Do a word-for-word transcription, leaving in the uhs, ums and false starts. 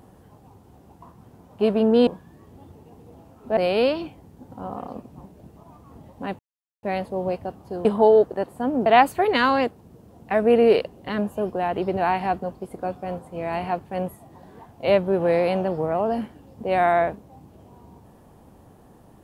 giving me birthday. Um, my parents will wake up to hope that some. But as for now, it I really am so glad. Even though I have no physical friends here, I have friends everywhere in the world. They are